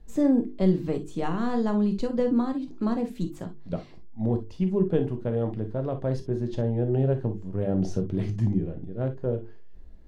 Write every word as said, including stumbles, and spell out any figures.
În Elveția, la un liceu de mare, mare fiță. Da. Motivul pentru care am plecat la paisprezece ani nu era că vroiam să plec din Iran, era că